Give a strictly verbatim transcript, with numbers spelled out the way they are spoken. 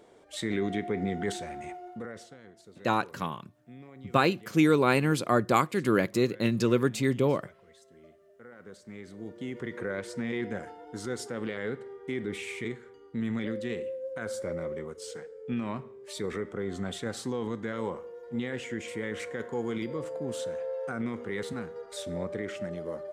Все люди под небесами бросаются за... .com. Bite clear liners are doctor-directed and delivered to your door. Радостные звуки и прекрасная еда заставляют идущих мимо людей останавливаться. Но, все же произнося слово «дао», не ощущаешь какого-либо вкуса. Оно пресно, смотришь на него